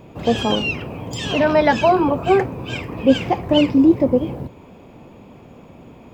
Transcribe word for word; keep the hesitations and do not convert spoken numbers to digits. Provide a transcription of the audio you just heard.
por favor. Pero me la puedo mojar. Deja, tranquilito, pero